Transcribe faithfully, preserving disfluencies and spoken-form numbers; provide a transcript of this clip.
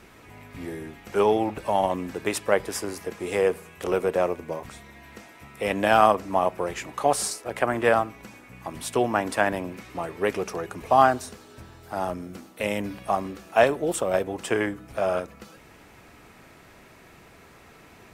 You build on the best practices that we have delivered out of the box. And now my operational costs are coming down. I'm still maintaining my regulatory compliance, um, and I'm also able to uh,